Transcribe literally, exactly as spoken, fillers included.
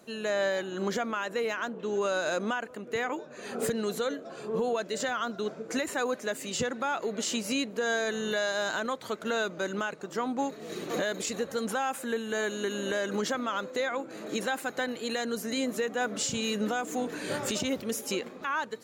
المجمع هذايا عنده مارك متاعو في النزل، هو ديجا عنده ثلاثة وتلة في جربة، وباش يزيد ان اوتر كلوب المارك جومبو باش تنضاف للمجمع متاعو، اضافه الى نزلين زاده باش ينضافوا في جهه مستير. عادة